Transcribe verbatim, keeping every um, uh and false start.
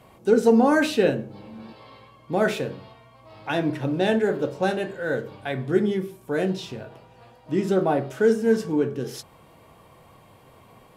There's a Martian! Martian, I am commander of the planet Earth. I bring you friendship. These are my prisoners who would destroy.